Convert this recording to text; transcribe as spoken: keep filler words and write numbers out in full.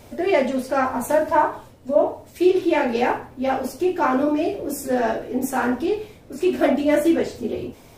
तो या जो उसका असर था वो फील किया गया, या उसके कानों में उस इंसान के उसकी घंटियां सी बजती रही।